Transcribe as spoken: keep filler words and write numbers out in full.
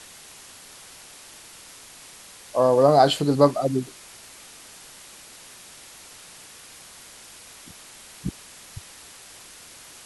اه، ولا انا عايش في جلباب ابي.